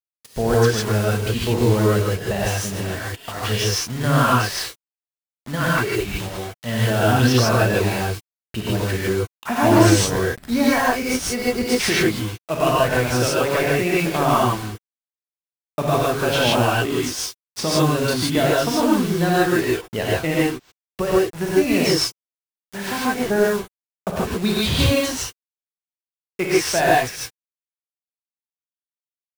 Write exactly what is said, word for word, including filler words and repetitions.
sports where the people who are like the best and are, are just not, not good people. And uh, I'm just glad that we have people like you. I always, yeah, it's, it, it, it's tricky about that kind of stuff. Like, I think, um, about the professional athletes, some of them speak out, some of them never do. Yeah. And, but the thing is, they're, we can't expect